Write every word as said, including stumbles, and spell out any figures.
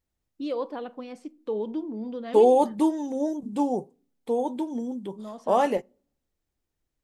E outra, ela conhece todo mundo, né, menina? Todo mundo, todo mundo. Nossa, ela... Olha.